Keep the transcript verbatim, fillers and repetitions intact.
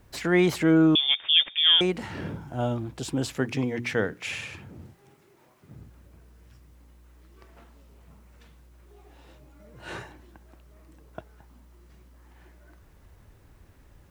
three through eight, uh, dismissed for junior church.